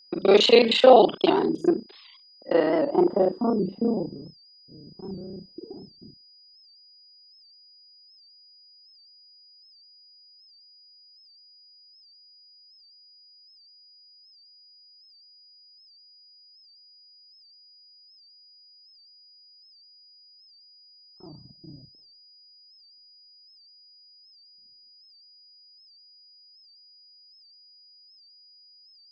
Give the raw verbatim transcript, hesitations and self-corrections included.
Böyle şey bir şey olduk yani bizim. Ee, enteresan bir şey oldu. Ee, Sen böyle düşünüyor musun? Ah, evet.